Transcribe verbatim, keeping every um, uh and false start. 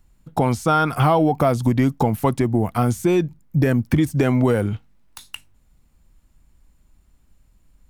concern how workers go dey comfortable and say dem treat dem well.